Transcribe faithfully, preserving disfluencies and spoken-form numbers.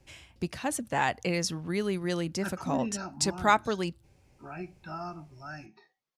Because of that, it is really, really difficult to properly bright dot of light.